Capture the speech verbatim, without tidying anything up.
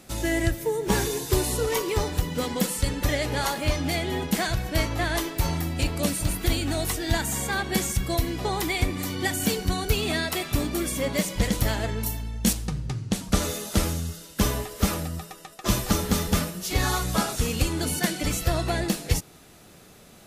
Perfuman tu sueño, tu amor se enreda en el cafetal y con sus trinos las aves componen la sinfonía de tu dulce despertar. Chiapas, qué lindo San Cristóbal.